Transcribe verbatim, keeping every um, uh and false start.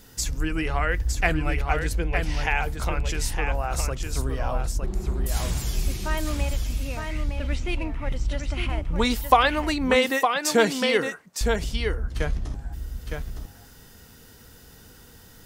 It's really hard, it's and really like hard. I've just been like and, half like, conscious been, like, for the last like three hours, like three hours. We finally made it to here. Made the receiving port is just ahead. We finally made it to here. To here. Okay. Okay.